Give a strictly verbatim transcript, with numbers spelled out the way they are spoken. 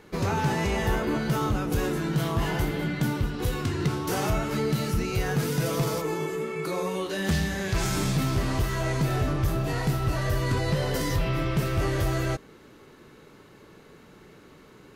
I am all I've ever known. Loving is the antidote. Golden.